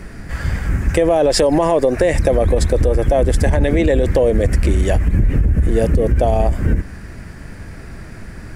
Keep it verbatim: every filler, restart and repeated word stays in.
Keväällä se on mahdoton tehtävä, koska tuota, täytyisi tehdä ne viljelytoimetkin ja, ja tuota,